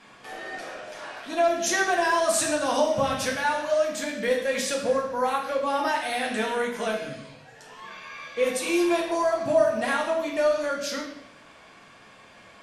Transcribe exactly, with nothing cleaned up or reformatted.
You know, Jim and Allison and the whole bunch are now willing to admit they support Barack Obama and Hillary Clinton. It's even more important now that we know their true